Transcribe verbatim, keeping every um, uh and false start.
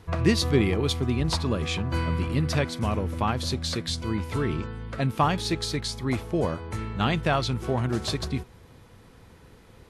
This video is for the installation of the Intex model five six six three three and five six six three four nine thousand four hundred sixty